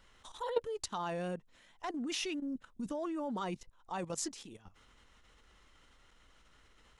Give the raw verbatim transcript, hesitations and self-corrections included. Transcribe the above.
horribly tired, and wishing with all your might I wasn't here.